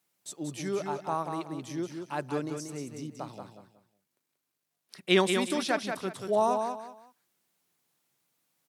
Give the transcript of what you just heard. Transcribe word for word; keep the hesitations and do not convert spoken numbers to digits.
où Dieu a parlé, où Dieu a donné ses dix paroles. Et ensuite, au chapitre trois,